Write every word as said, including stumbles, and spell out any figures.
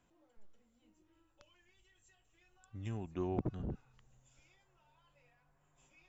неудобно